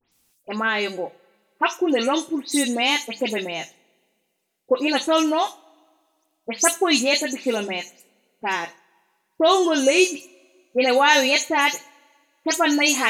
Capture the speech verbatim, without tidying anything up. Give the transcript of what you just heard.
e maayo ngo hakkunde Lompoul-sur-Mer e Kébémer ko ina tolno e sappo e jeetati kilométre kaare towngol leydi ina waawi yettaade capannayyi haa